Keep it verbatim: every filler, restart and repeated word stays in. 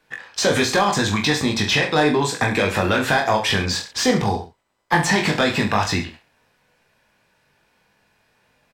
So for starters, we just need to check labels and go for low-fat options. Simple. And take a bacon butty.